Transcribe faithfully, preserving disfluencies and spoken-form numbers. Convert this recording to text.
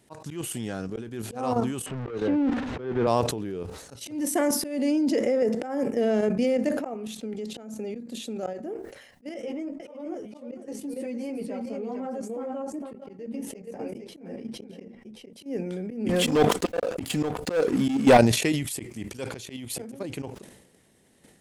Patlıyorsun yani. Böyle bir ferahlıyorsun böyle. Şimdi, böyle bir rahat oluyor. Şimdi sen söyleyince evet ben e, bir evde kalmıştım geçen sene, yurt dışındaydım. Ve evin tavanı metresini söyleyemeyeceğim sana. Normalde standart Türkiye'de bir seksen iki mi? iki yirmi mi bilmiyorum. iki nokta iki nokta yani şey yüksekliği, plaka şey yüksekliği falan iki nokta